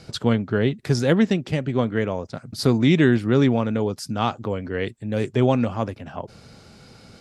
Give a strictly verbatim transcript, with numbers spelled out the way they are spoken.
what's going great, because everything can't be going great all the time. So leaders really want to know what's not going great, and they, they want to know how they can help.